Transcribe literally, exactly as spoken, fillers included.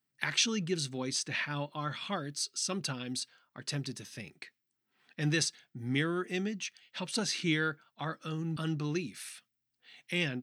actually gives voice to how our hearts sometimes are tempted to think. And this mirror image helps us hear our own unbelief. And